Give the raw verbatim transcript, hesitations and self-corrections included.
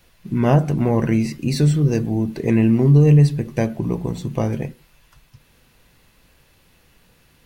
Matt Morris hizo su debut en el mundo del espectáculo con su padre.